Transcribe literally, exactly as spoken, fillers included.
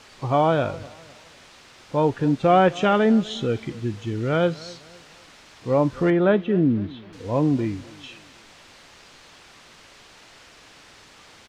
Ohio. Vulcan Tyre Challenge, Circuit de Jerez, Grand Prix Legends, Long Beach.